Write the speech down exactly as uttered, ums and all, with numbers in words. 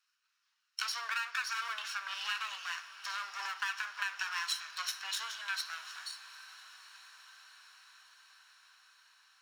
És un gran casal unifamiliar aïllat, desenvolupat en planta baixa, dos pisos i unes golfes.